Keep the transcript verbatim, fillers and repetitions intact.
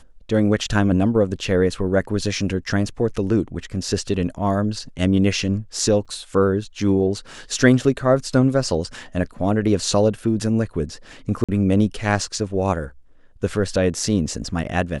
during which time a number of the chariots were requisitioned to transport the loot, which consisted in arms, ammunition, silks, furs, jewels, strangely carved stone vessels, and a quantity of solid foods and liquids, including many casks of water, the first I had seen since my advent